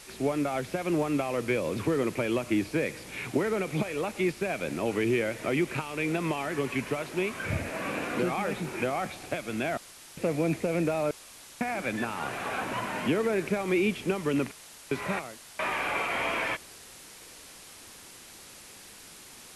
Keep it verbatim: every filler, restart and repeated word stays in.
One dollar, seven one dollar bills. We're going to play Lucky Six. We're going to play Lucky Seven over here. Are you counting them, Mark? Don't you trust me? There are, there are seven there. I've won seven dollars. Haven't now. You're going to tell me each number in the card.